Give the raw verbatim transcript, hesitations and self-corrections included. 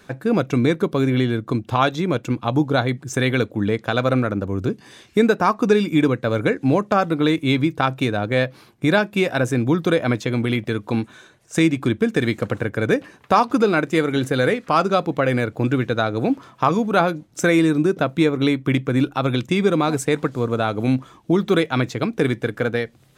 கிழக்கு மற்றும் மேற்கு பகுதிகளில் இருக்கும் தாஜி மற்றும் அபு கிராஹிப் சிறைகளுக்குள்ளே கலவரம் நடந்தபொழுது இந்த தாக்குதலில் ஈடுபட்டவர்கள் மோட்டார்களை ஏவி தாக்கியதாக ஈராக்கிய அரசின் உள்துறை அமைச்சகம் வெளியிட்டிருக்கும் செய்திக்குறிப்பில் தெரிவிக்கப்பட்டிருக்கிறது. தாக்குதல் நடத்தியவர்கள் சிலரை பாதுகாப்பு படையினர் கொன்றுவிட்டதாகவும் அபு கிராஹிப் சிறையிலிருந்து தப்பியவர்களை பிடிப்பதில் அவர்கள் தீவிரமாக செயற்பட்டு வருவதாகவும் உள்துறை அமைச்சகம் தெரிவித்திருக்கிறது.